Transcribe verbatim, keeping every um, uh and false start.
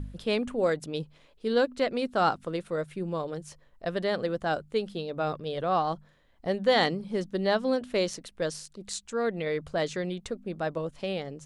He came towards me. He looked at me thoughtfully for a few moments, evidently without thinking about me at all, and then his benevolent face expressed extraordinary pleasure, and he took me by both hands.